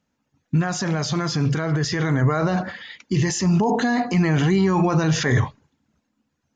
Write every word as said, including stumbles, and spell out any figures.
Nace en la zona central de Sierra Nevada y desemboca en el río Guadalfeo.